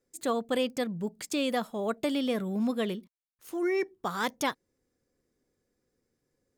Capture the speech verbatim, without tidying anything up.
Operator book ചെയ്ത ഹോട്ടലിലെ റൂമുകളിൽ full പാറ്റ.